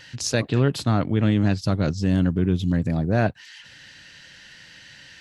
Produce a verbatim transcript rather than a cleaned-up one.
It's secular. It's not, we don't even have to talk about Zen or Buddhism or anything like that.